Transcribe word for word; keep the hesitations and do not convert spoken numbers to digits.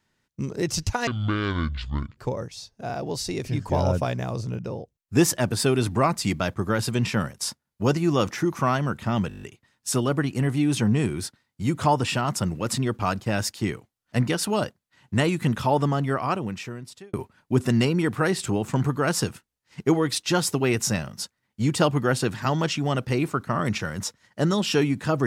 It's a time management course. Uh, we'll see if you qualify now as an adult. This episode is brought to you by Progressive Insurance. Whether you love true crime or comedy, celebrity interviews or news, you call the shots on what's in your podcast queue. And guess what? Now you can call them on your auto insurance too with the Name Your Price tool from Progressive. It works just the way it sounds. You tell Progressive how much you want to pay for car insurance, and they'll show you coverage